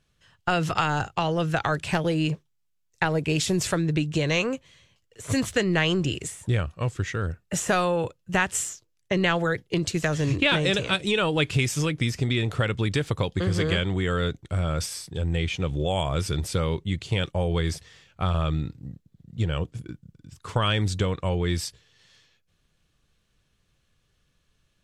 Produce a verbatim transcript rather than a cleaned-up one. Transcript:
of uh, all of the R. Kelly allegations from the beginning since the nineties. Yeah. Oh, for sure. So that's, and now we're in two thousand nineteen. Yeah. And, uh, you know, like cases like these can be incredibly difficult because, mm-hmm. again, we are a, uh, a nation of laws. And so you can't always, um, you know, crimes don't always